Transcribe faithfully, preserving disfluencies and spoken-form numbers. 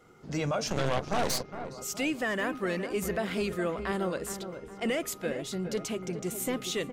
the emotion in the right place. Steve Van Apperen is a behavioural analyst, an expert in detecting deception.